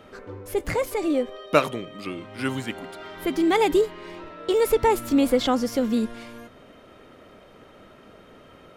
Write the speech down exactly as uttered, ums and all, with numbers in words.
C'est très sérieux. Pardon, je, je vous écoute. C'est une maladie. Il ne sait pas estimer ses chances de survie.